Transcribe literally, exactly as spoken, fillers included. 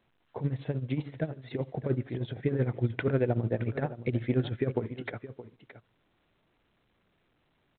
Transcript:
Come saggista si occupa di filosofia della cultura della modernità e di filosofia politica.